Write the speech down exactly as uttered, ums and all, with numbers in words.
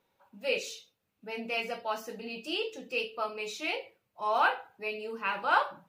wish. When there's a possibility to take permission or when you have a